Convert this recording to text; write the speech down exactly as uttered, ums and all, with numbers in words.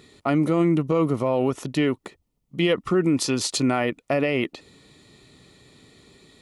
I'm going to Bougival with the Duke. Be at Prudence's tonight at eight.